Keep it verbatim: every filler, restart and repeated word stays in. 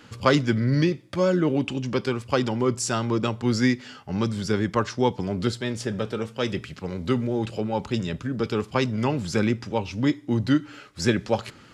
Pride, mais pas le retour du Battle of Pride en mode c'est un mode imposé, en mode vous avez pas le choix, pendant deux semaines c'est le Battle of Pride, et puis pendant deux mois ou trois mois après il n'y a plus le Battle of Pride. Non, vous allez pouvoir jouer aux deux, vous allez pouvoir